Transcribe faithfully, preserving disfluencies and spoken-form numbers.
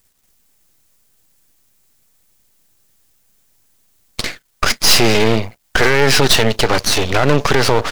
그치. 그래서 재밌게 봤지. 나는 그래서